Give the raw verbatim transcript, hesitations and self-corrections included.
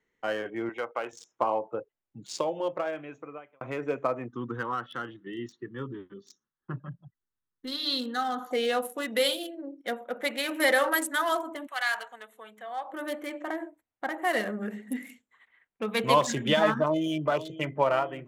praia, viu? Já faz falta. Só uma praia mesmo pra dar aquela resetada em tudo, relaxar de vez, porque, meu Deus. Sim, nossa, e eu fui bem. Eu, eu peguei o verão, mas não alta temporada quando eu fui, então eu aproveitei para, para caramba. Aproveitei para Nossa, e viajar em baixa temporada,